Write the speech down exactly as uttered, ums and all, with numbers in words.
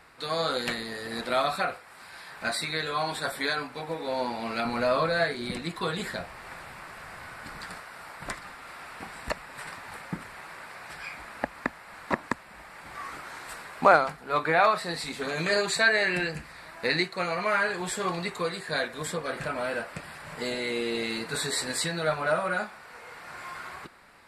De, de trabajar, así que lo vamos a afilar un poco con la moladora y el disco de lija. Bueno, lo que hago es sencillo, en vez de usar el, el disco normal, uso un disco de lija, el que uso para lijar madera. Eh, entonces enciendo la moladora.